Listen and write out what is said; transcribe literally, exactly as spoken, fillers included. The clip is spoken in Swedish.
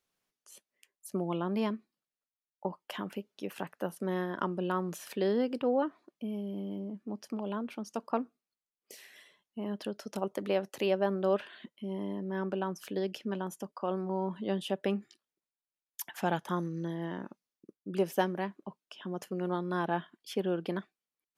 Småland igen. Och han fick ju fraktas med ambulansflyg då eh, mot Småland från Stockholm. Eh, jag tror totalt det blev tre vändor eh, med ambulansflyg mellan Stockholm och Jönköping. För att han eh, blev sämre och han var tvungen att vara nära kirurgerna.